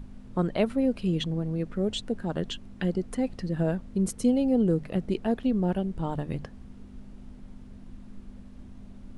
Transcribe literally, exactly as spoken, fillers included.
On every occasion when we approached the cottage, I detected her in stealing a look at the ugly modern part of it.